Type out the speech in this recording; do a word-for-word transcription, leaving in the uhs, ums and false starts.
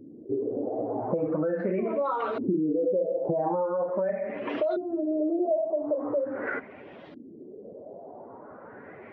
Hey, Felicity, can you look at the camera real quick?